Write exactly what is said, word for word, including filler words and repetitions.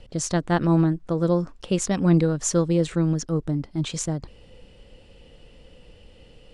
Just at that moment, the little casement window of Sylvia's room was opened, and she said,